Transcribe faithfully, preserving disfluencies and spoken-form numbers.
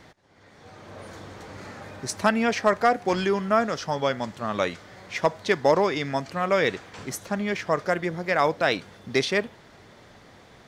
স্থানীয় সরকার, পল্লী উন্নয়ন ও সমবায় মন্ত্রণালয় সবচেয়ে বড় এই মন্ত্রণালয়ের স্থানীয় সরকার বিভাগের আওতায় দেশের